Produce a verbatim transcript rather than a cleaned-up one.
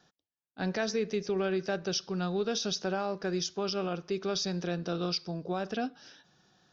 En cas de titularitat desconeguda s'estarà al que disposa l'article cent trenta-dos punt quatre.